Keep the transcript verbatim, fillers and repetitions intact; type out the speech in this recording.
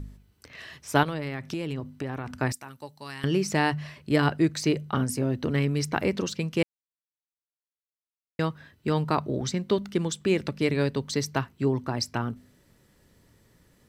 Sanoja ja kielioppia ratkaistaan koko ajan lisää ja yksi ansioituneimmista etruskin kielistä, jonka uusin tutkimus piirtokirjoituksista julkaistaan